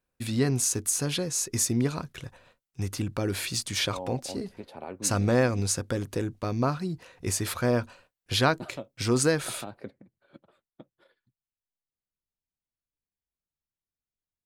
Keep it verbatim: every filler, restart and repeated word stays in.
vienne cette sagesse et ces miracles? N'est-il pas le fils du charpentier? Sa mère ne s'appelle-t-elle pas Marie? Et ses frères Jacques, Joseph?